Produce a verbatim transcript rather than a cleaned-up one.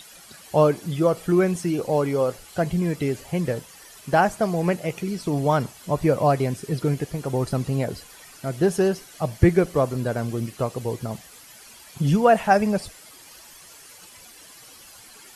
or your fluency or your continuity is hindered, that's the moment at least one of your audience is going to think about something else. Now, this is a bigger problem that I'm going to talk about now. You are having a